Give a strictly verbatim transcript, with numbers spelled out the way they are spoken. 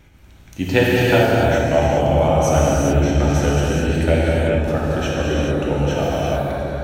Die Tätigkeit als Sprachautor seiner Wunsch nach Selbstständigkeit eine praktisch organisatorische Arbeit.